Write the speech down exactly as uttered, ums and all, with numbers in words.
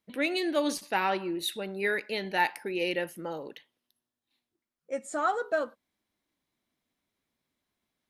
Bring in those values when you're in that creative mode. It's all about